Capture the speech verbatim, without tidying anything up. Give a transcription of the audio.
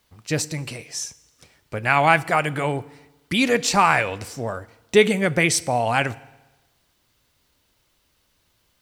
just in case. But now I've got to go beat a child for digging a baseball out of